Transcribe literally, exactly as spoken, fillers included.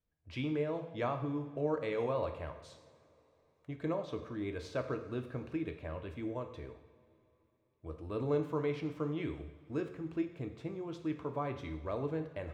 Gmail, Yahoo, or A O L accounts. You can also create a separate LiveComplete account if you want to. With little information from you, LiveComplete continuously provides you relevant and